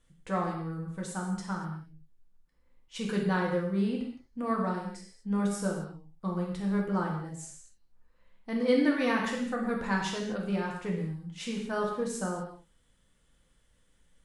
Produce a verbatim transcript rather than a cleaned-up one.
drawing room for some time. She could neither read, nor write, nor sew, owing to her blindness. And in the reaction from her passion of the afternoon, she felt herself